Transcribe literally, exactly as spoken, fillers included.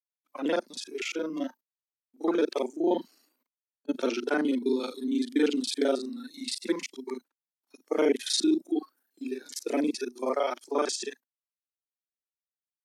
понятно совершенно. Более того, это ожидание было неизбежно связано и с тем, чтобы отправить в ссылку или отстранить от двора, от власти